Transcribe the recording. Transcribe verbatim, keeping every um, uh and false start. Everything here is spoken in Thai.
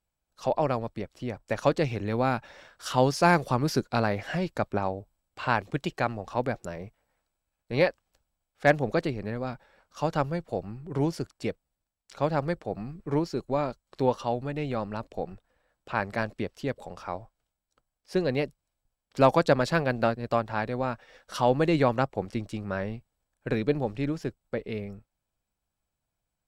เขาเอาเรามาเปรียบเทียบแต่เขาจะเห็นเลยว่าเขาสร้างความรู้สึกอะไรให้กับเราผ่านพฤติกรรมของเขาแบบไหนอย่างเงี้ยแฟนผมก็จะเห็นได้ว่าเขาทำให้ผมรู้สึกเจ็บเขาทำให้ผมรู้สึกว่าตัวเขาไม่ได้ยอมรับผมผ่านการเปรียบเทียบของเขาซึ่งอันเนี้ยเราก็จะมาชั่งกันในตอนท้ายได้ว่าเขาไม่ได้ยอมรับผมจริงๆไหมหรือเป็นผมที่รู้สึกไปเอง